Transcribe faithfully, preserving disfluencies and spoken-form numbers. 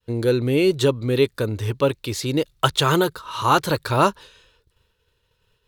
जंगल में जब मेरे कंधे पर किसी ने अचानक हाथ रखा